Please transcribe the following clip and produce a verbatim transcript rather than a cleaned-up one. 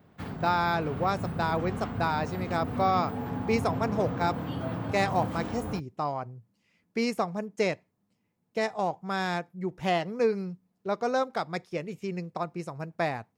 ดาห์หรือว่าสัปดาห์เว้นสัปดาห์ใช่ไหมครับก็ปีสองพันหกครับแกออกมาแค่สี่ตอนปีสองพันเจ็ดแกออกมาอยู่แผงหนึ่งแล้วก็เริ่มกลับมาเขียนอีกทีหนึ่งตอนปีสองพันแปด